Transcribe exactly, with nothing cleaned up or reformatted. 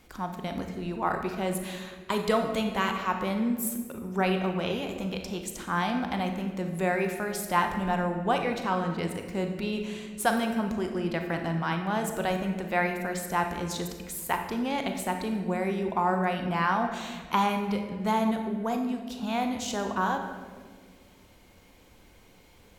confident with who you are, because I don't think that happens right away. I think it takes time, and I think the very first step, no matter what your challenge is, it could be something completely different than mine was, but I think the very first step is just accepting it, accepting where you are right now, and then when you can show up,